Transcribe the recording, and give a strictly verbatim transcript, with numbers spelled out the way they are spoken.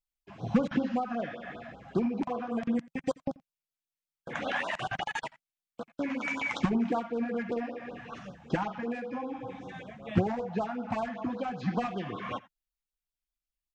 खुश किस्मत है तुमको अगर नहीं मिलती तो तुम क्या पहने बेटे, क्या पहने तुम? पोप जॉन पॉल टू का झिपा पहने।